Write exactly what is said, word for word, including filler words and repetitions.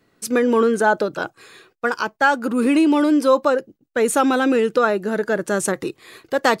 म्हणून जात होता. पण आता गृहिणी म्हणून जो प पैसा मला मिळतो आहे घर खर्चासाठी, तर त्याच्या